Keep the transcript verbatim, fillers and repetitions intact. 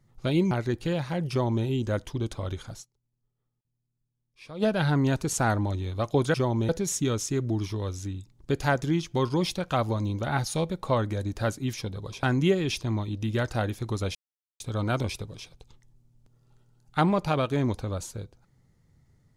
و این محرکه هر جامعه‌ای در طول تاریخ است. شاید اهمیت سرمایه و قدرت جامعیت سیاسی بورژوازی به تدریج با رشد قوانین و احزاب کارگری تضعیف شده باشد. اندی اجتماعی دیگر تعریف گذشته را نداشته باشد. اما طبقه متوسط